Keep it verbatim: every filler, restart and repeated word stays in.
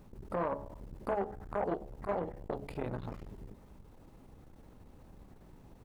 ก็ก็ก็ก็โอเคนะครับ